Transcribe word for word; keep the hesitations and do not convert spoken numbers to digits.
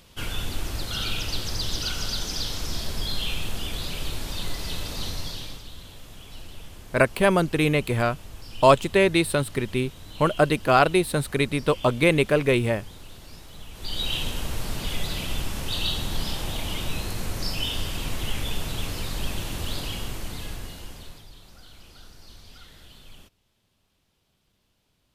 ਰੱਖਿਆ ਮੰਤਰੀ ਨੇ ਕਿਹਾ, ਔਚਿਤਯ ਦੀ ਸੰਸਕ੍ਰਿਤੀ ਹੁਣ ਅਧਿਕਾਰ ਦੀ ਸੰਸਕ੍ਰਿਤੀ ਤੋਂ ਅੱਗੇ ਨਿਕਲ ਗਈ ਹੈ।